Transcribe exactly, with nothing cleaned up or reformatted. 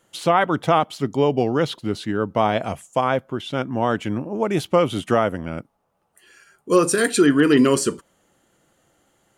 Cyber tops the global risk this year by a five percent margin. What do you suppose is driving that? Well, it's actually really no surprise.